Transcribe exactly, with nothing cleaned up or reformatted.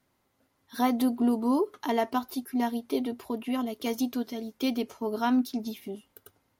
Rede Globo a la particularité de produire la quasi-totalité des programmes qu'il diffuse.